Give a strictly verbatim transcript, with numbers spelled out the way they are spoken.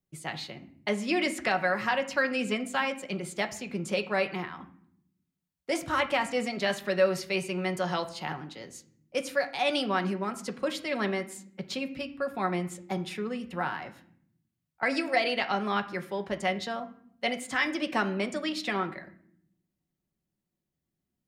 session as you discover how to turn these insights into steps you can take right now. This podcast isn't just for those facing mental health challenges. It's for anyone who wants to push their limits, achieve peak performance, and truly thrive. Are you ready to unlock your full potential? Then it's time to become mentally stronger.